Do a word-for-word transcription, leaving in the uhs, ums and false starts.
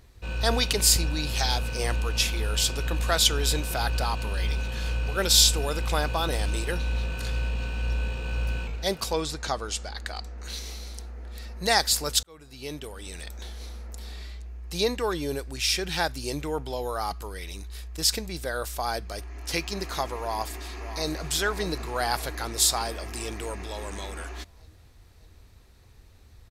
And we can see we have amperage here, so the compressor is in fact operating. We're going to store the clamp on ammeter and close the covers back up. Next, let's go to the indoor unit. The indoor unit, we should have the indoor blower operating. This can be verified by taking the cover off and observing the graphic on the side of the indoor blower motor.